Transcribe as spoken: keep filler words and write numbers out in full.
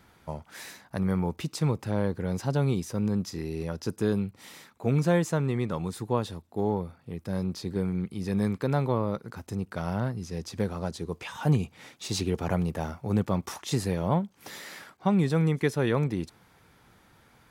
어, 아니면 뭐 피치 못할 그런 사정이 있었는지 어쨌든 공사일삼님이 너무 수고하셨고 일단 지금 이제는 끝난 것 같으니까 이제 집에 가가지고 편히 쉬시길 바랍니다. 오늘 밤 푹 쉬세요. 황유정님께서 영디